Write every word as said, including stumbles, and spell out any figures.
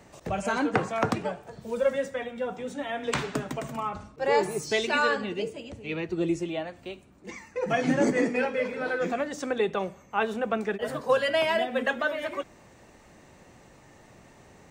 प्रशांत उधर भी स्पेलिंग क्या होती है, उसने एम लिख दिया है परस्मार्ट। स्पेलिंग की जरूरत नहीं होती। ये भाई तू गली से लिया ना केक। भाई मेरा मेरा बेकरी वाला जो था ना जिससे मैं लेता हूँ, आज उसने बंद कर दिया। इसको खोले ना यार, डब्बा भी ऐसे